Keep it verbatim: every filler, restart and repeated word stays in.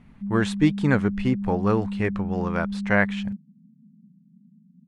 We're speaking of a people little capable of abstraction.